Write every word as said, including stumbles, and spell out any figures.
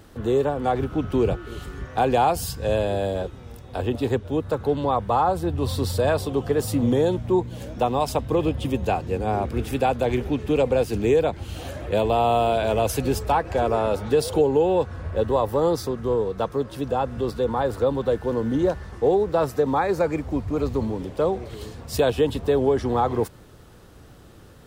na agricultura. Aliás, é, a gente reputa como a base do sucesso, do crescimento da nossa produtividade. Né? A produtividade da agricultura brasileira, ela, ela se destaca, ela descolou é, do avanço do, da produtividade dos demais ramos da economia ou das demais agriculturas do mundo. Então, se a gente tem hoje um agro